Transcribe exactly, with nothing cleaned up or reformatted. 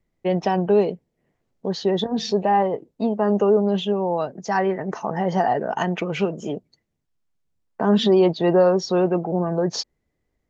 边站队。我学生时代一般都用的是我家里人淘汰下来的安卓手机，当时也觉得所有的功能都齐